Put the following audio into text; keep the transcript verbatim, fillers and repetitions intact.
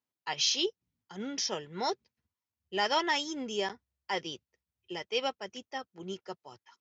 Així, en un sol mot, la dona índia ha dit: la teva petita bonica pota.